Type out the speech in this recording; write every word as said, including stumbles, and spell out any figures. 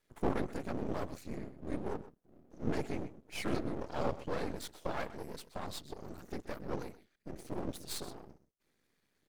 recording Thinking in Love with You, we were making sure that we were all playing as quietly as possible, and I think that really informs the song.